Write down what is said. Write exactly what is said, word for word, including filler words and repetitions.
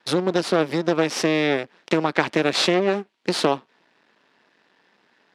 O resumo da sua vida vai ser ter uma carteira cheia e só.